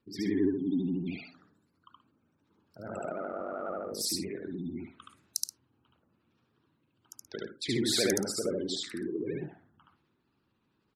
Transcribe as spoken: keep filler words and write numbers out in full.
to uh, let's see here, the two segments that I just created.